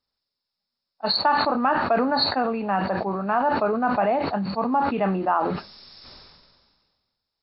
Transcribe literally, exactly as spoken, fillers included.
Està format per una escalinata coronada per una paret en forma piramidal.